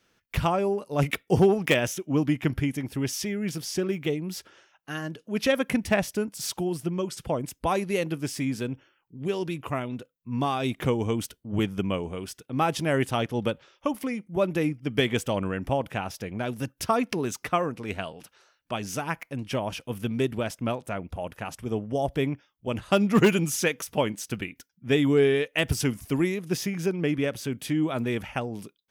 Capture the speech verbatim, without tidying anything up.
Kyle, like all guests, will be competing through a series of silly games, and whichever contestant scores the most points by the end of the season will be crowned my co-host with the Mo-host. Imaginary title, but hopefully one day the biggest honour in podcasting. Now, the title is currently held by Zach and Josh of the Midwest Meltdown podcast with a whopping one hundred six points to beat. They were episode three of the season, maybe episode two, and they have held